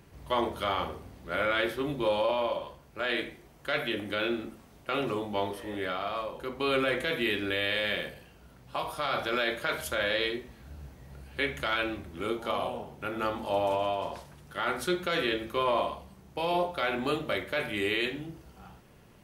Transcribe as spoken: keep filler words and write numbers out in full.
光港来来中国来กัดเย็นกันทั้งหลงบองสูงยาวก็เบอร์ไรกัดเย็นแหละเขาขาดอะไรคัดใส่เหตุการณ์หรือเก่านั้นนำออกการซึกกัดเย็นก็ป้อการเมืองไปกัดเย็น